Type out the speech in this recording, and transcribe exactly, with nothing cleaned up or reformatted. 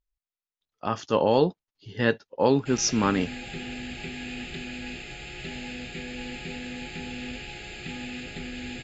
After all, he had all his money.